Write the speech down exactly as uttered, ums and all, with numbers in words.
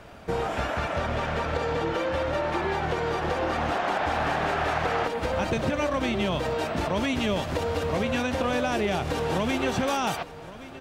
Atención a Robinho. Robinho. Robinho dentro del área. Robinho se va.